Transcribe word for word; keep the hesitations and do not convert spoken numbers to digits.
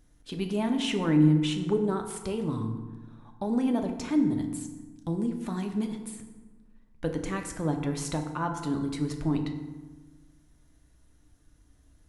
She began assuring him she would not stay long. Only another ten minutes. Only five minutes. But the tax collector stuck obstinately to his point.